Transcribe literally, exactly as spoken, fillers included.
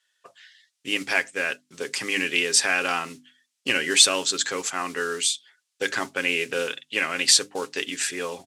the impact that the community has had on, you know, yourselves as co-founders, the company, the, you know, any support that you feel